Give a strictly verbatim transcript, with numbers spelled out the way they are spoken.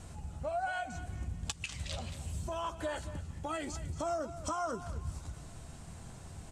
Boys! Fuck it! Boys, hurry, hurry!